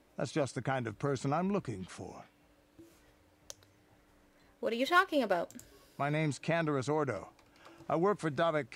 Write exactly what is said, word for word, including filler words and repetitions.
That's just the kind of person I'm looking for. What are you talking about? My name's Canderous Ordo. I work for Davik